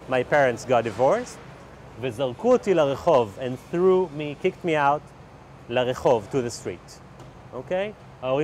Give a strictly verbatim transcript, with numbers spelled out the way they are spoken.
My parents got divorced, וזרקו אותי לרחוב, and threw me, kicked me out, לרחוב, to the street. Okay?